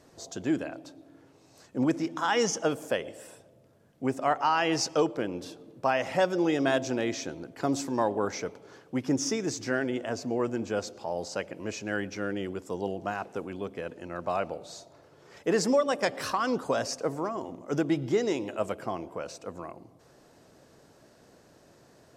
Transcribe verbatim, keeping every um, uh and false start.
to do that. And with the eyes of faith, with our eyes opened by a heavenly imagination that comes from our worship, we can see this journey as more than just Paul's second missionary journey with the little map that we look at in our Bibles. It is more like a conquest of Rome, or the beginning of a conquest of Rome.